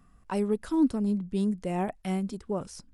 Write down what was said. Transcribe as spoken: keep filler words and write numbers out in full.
I recount on it being there, and it was.